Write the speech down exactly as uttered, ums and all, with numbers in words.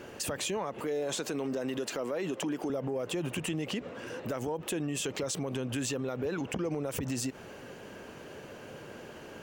Satisfaction après un certain nombre d'années de travail de tous les collaborateurs, de toute une équipe, d'avoir obtenu ce classement d'un deuxième label où tout le monde a fait des